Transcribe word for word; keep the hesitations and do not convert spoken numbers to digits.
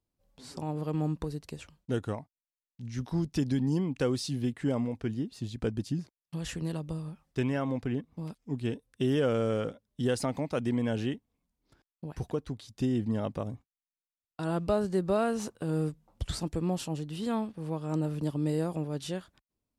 sans vraiment me poser de questions. D'accord. Du coup, t'es de Nîmes, t'as aussi vécu à Montpellier, si je dis pas de bêtises. Ouais, je suis né là-bas. Ouais. T'es né à Montpellier ? Ouais. Ok. Et euh, il y a cinq ans, t'as déménagé. Ouais. Pourquoi tout quitter et venir à Paris ? À la base des bases, euh, tout simplement changer de vie, hein, voir un avenir meilleur, on va dire.